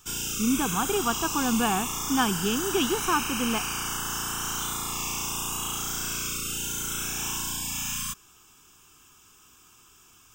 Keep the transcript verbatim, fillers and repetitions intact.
இந்த மாதிரி வத்த குழம்ப நான் எங்கேயும் சாப்பிட்டதில்ல.